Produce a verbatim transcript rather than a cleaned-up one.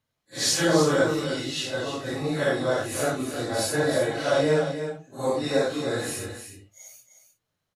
Estremolari teknikari bat izan duten gaztenearen jaia gonbidatu berezi.